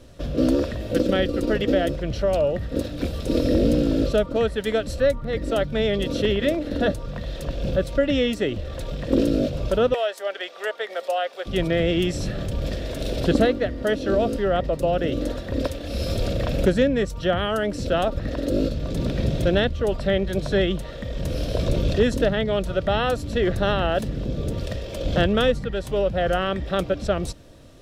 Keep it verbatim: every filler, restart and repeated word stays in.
which made for pretty bad control. So of course, if you've got steg pegs like me and you're cheating, it's pretty easy. But otherwise you want to be gripping the bike with your knees to take that pressure off your upper body. Because in this jarring stuff, the natural tendency is to hang on to the bars too hard, and most of us will have had arm pump at some stage.